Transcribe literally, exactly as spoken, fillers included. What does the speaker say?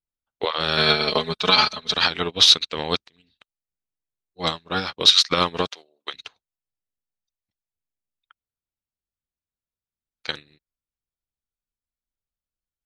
وقامت رايحة قامت رايحة قايلة له بص انت موتت مين. وقام رايح باصص لها مراته وبنته. كان